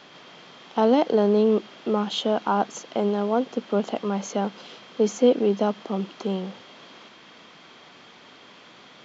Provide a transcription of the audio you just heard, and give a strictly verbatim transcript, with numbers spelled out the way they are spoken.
I like learning martial arts and I want to protect myself he said without prompting